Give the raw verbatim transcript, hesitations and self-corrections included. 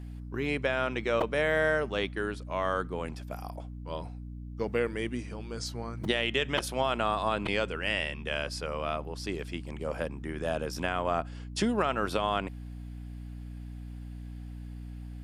Rebound to Gobert. Lakers are going to foul. Well, Gobert, maybe he'll miss one. Yeah, he did miss one uh, on the other end. Uh, so uh, we'll see if he can go ahead and do that. As now uh, two runners on.